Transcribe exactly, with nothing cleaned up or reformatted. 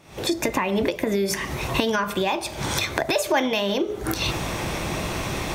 just a tiny bit because it was hanging off the edge. But this one name